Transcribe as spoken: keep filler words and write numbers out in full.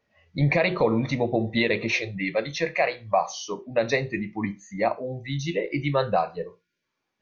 Incaricò l'ultimo pompiere che scendeva di cercare in basso un agente di polizia o un vigile e di mandarglielo.